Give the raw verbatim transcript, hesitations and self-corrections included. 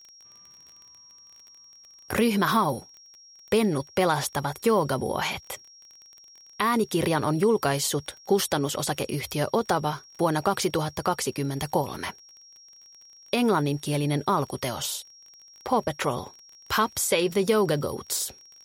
Ryhmä Hau. Pennut pelastavat joogavuohet. Äänikirjan on julkaissut kustannusosakeyhtiö Otava vuonna kaksituhattakaksikymmentäkolme. Englanninkielinen alkuteos. Paw Patrol. Pup Save the Yoga Goats.